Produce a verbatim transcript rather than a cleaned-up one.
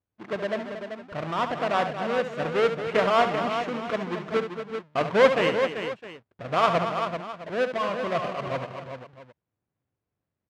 कर्णाटकराज्ये सर्वेभ्यः निःशुल्कं विद्युत् अघोषयत् तदाहं कोपाकुलः अभवम्।